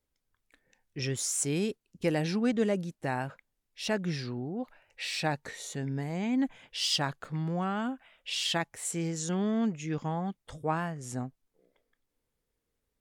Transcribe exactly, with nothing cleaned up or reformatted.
Je sais qu'elle a joué de la guitare chaque jour, chaque semaine, chaque mois, chaque saison durant trois ans.